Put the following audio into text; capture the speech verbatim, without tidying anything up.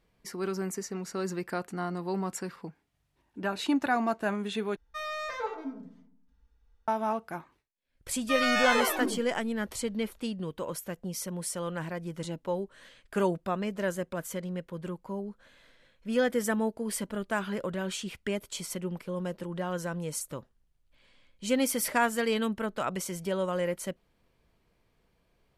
Sourozenci si museli zvykat na novou macechu. Dalším traumatem v životě válka. Příděly jídla nestačily ani na tři dny v týdnu, to ostatní se muselo nahradit řepou, kroupami, draze placenými pod rukou. Výlety za moukou se protáhly o dalších pět či sedm kilometrů dál za město. Ženy se scházely jenom proto, aby si sdělovaly recept.